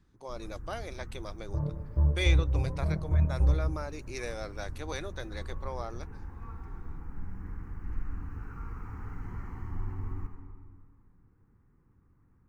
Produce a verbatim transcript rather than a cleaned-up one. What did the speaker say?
con harina pan es la que más me gusta. Pero tú me estás recomendando la Mari y de verdad que bueno, tendría que probarla.